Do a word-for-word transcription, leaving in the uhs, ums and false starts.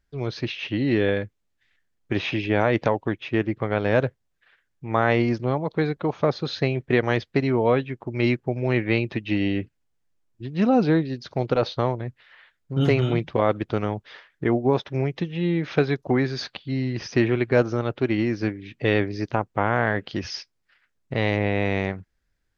mesmo assistir, é, prestigiar e tal, curtir ali com a galera. Mas não é uma coisa que eu faço sempre, é mais periódico, meio como um evento de, de, de lazer, de descontração, né? Não tenho Uhum. muito hábito, não. Eu gosto muito de fazer coisas que estejam ligadas à natureza, vi- é, visitar parques,